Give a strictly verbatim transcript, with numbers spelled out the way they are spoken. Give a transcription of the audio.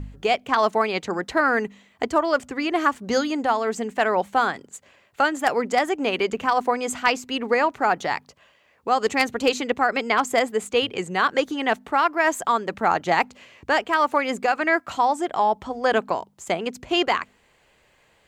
get California to return a total of three point five billion dollars in federal funds, funds that were designated to California's high-speed rail project. Well, the Transportation Department now says the state is not making enough progress on the project, but California's governor calls it all political, saying it's payback.